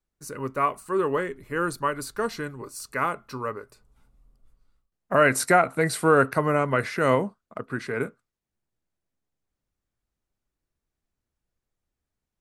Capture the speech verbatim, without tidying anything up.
And without further wait, here's my discussion with Scott Drebit. All right, Scott, thanks for coming on my show. I appreciate it.